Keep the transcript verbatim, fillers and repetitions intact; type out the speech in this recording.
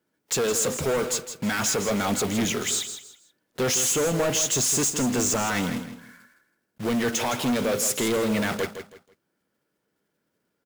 to support massive amounts of users. There's so much to system design when you're talking about scaling an application.